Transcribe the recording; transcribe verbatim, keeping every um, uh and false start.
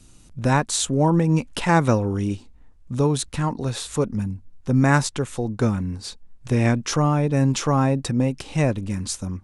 That swarming cavalry, those countless footmen, the masterful guns, they had tried and tried to make head against them.